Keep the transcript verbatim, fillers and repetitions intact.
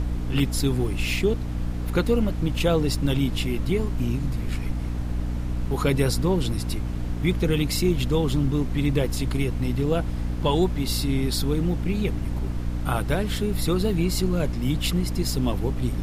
лицевой счет, в котором отмечалось наличие дел и их движение. Уходя с должности, Виктор Алексеевич должен был передать секретные дела по описи своему преемнику, а дальше все зависело от личности самого преемника.